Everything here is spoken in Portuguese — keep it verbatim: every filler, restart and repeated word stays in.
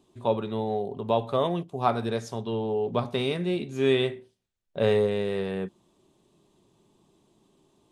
cobre no, no balcão, empurrar na direção do bartender e dizer: é,